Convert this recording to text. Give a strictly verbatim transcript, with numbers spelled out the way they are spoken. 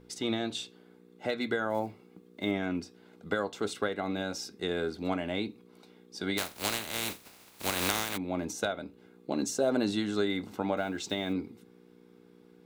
sixteen inch heavy barrel, and the barrel twist rate on this is one in eight. So we got one in eight, one in nine, and one in seven. one in seven is usually, from what I understand,